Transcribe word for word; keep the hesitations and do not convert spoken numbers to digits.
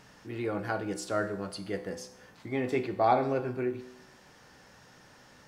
video on how to get started once you get this. You're going to take your bottom lip and put it